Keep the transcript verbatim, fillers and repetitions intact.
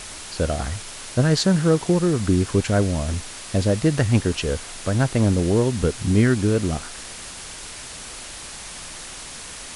said I. Then I sent her a quarter of beef, which I won, as I did the handkerchief, by nothing in the world but mere good luck.